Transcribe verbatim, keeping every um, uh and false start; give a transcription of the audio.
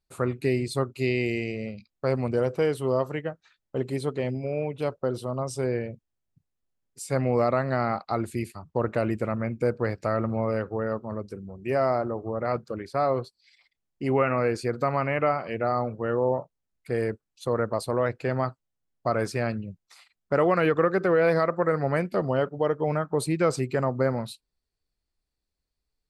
fue el que hizo que, pues el Mundial este de Sudáfrica, fue el que hizo que muchas personas se, se mudaran a- al FIFA, porque literalmente pues estaba el modo de juego con los del Mundial, los jugadores actualizados, y bueno, de cierta manera era un juego que sobrepasó los esquemas para ese año. Pero bueno, yo creo que te voy a dejar por el momento, me voy a ocupar con una cosita, así que nos vemos.